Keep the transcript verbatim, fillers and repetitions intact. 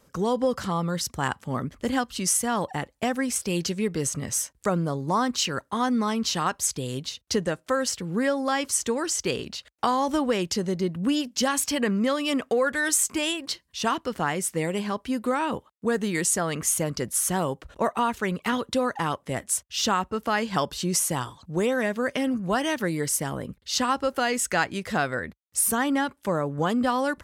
global commerce platform that helps you sell at every stage of your business. From the launch your online shop stage to the first real-life store stage, all the way to the did we just hit a million orders stage. Shopify's there to help you grow. Whether you're selling scented soap or offering outdoor outfits, Shopify helps you sell. Wherever and whatever you're selling, Shopify's got you covered. Sign up for a one dollar